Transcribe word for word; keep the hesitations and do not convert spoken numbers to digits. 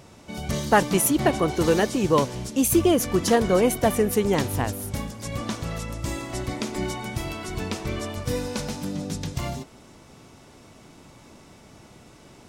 Participa con tu donativo y sigue escuchando estas enseñanzas.